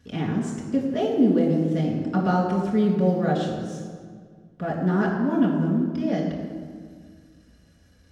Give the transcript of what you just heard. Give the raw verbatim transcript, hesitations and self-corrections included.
He asked if they knew anything about the three bulrushes, but not one of them did.